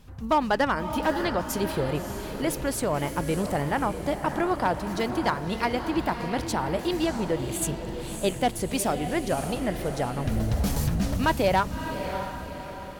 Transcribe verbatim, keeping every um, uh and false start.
Bomba davanti ad un negozio di fiori. L'esplosione, avvenuta nella notte, ha provocato ingenti danni alle attività commerciali in via Guido Liessi. È il terzo episodio in due giorni nel Foggiano. Matera.